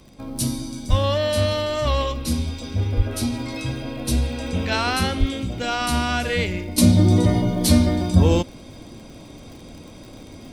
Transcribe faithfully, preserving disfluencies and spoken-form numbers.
Oh, cantare. Oh.